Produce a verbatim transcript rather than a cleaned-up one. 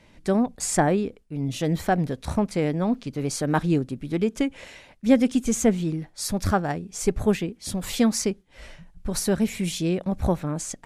dont Sai, une jeune femme de trente et un ans qui devait se marier au début de l'été, vient de quitter sa ville, son travail, ses projets, son fiancé, pour se réfugier en province